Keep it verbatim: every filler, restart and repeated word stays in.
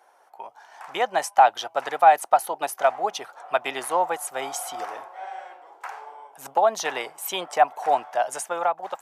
Бедность также подрывает способность рабочих мобилизовывать свои силы. С Бонджели Синтия Мхонта за свою работу